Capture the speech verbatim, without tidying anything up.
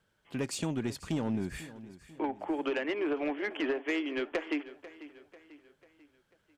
L'action de l'esprit en eux. Au cours de l'année, nous avons vu qu'ils avaient une persécution.